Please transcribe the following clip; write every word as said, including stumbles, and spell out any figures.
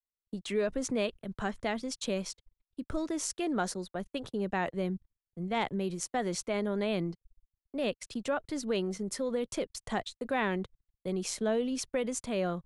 He drew up his neck and puffed out his chest. He pulled his skin muscles by thinking about them, and that made his feathers stand on end. Next, he dropped his wings until their tips touched the ground. Then he slowly spread his tail.